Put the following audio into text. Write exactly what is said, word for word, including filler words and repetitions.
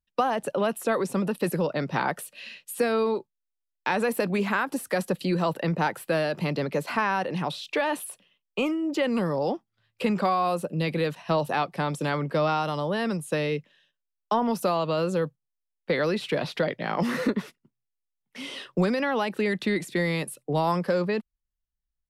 But let's start with some of the physical impacts. So, as I said, we have discussed a few health impacts the pandemic has had and how stress in general can cause negative health outcomes. And I would go out on a limb and say almost all of us are fairly stressed right now. Women are likelier to experience long COVID,